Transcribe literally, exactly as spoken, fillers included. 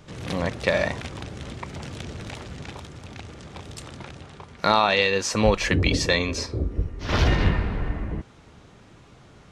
Okay. Oh yeah, there's some more trippy scenes.